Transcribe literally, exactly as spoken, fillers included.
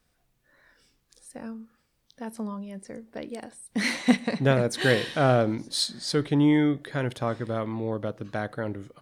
So that's a long answer, but yes. No, that's great. Um, so can you kind of talk about more about the background of